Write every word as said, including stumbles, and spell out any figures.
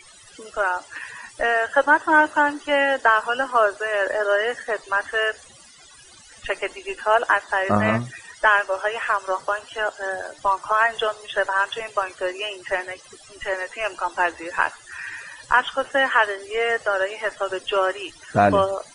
میکنم. خدمت هستم که در حال حاضر ارائه خدمت چک دیجیتال از طریق درگاه‌های همراه بانک بانک‌ها انجام میشه و همچنین بانکداری اینترنتی اینترنتی امکان پذیر هست. اشخاص حقیقی دارای حساب جاری بله. با